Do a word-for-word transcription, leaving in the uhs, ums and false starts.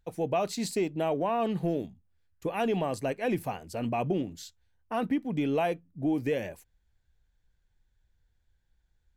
For Bauchi State na one home to animals like elephants and baboons, and people dey like go there.